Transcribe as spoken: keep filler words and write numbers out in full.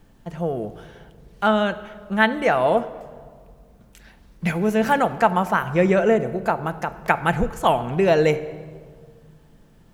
โถเอองั้นเดี๋ยวเดี๋ยวกูซื้อขนมกลับมาฝากเยอะๆเลยเดี๋ยวกูกลับมากลับกลับมาทุกสองเดือนเลย